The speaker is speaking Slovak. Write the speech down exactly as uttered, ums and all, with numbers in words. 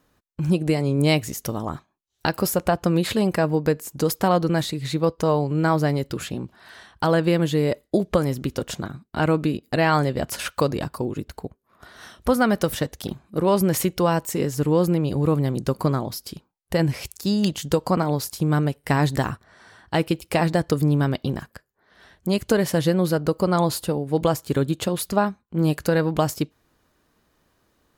nikdy ani neexistovala. Ako sa táto myšlienka vôbec dostala do našich životov, naozaj netuším. Ale viem, že je úplne zbytočná a robí reálne viac škody ako užitku. Poznáme to všetky. Rôzne situácie s rôznymi úrovňami dokonalosti. Ten chtíč dokonalosti máme každá, aj keď každá to vnímame inak. Niektoré sa ženú za dokonalosťou v oblasti rodičovstva, niektoré v oblasti